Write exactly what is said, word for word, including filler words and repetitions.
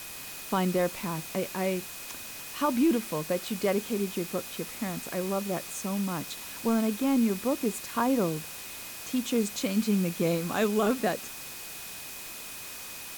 find their path. I, I, how beautiful that you dedicated your book to your parents. I love that so much. Well, and again, your book is titled Teachers Changing the Game. I love that.